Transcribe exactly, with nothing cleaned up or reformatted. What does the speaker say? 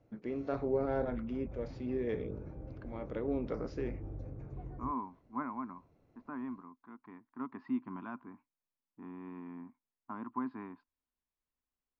Me pinta jugar alguito así de, como de preguntas, así. Oh, bueno, bueno, está bien, bro. Creo que, creo que sí, que me late. Eh, a ver, pues,